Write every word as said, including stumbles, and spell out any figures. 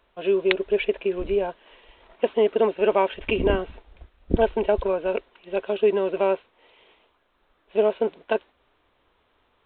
a žijú vieru pre všetkých ľudí a jasne potom zveroval všetkých nás. Ja som ďakovala za, za každého jedného z vás. Zverovala som tak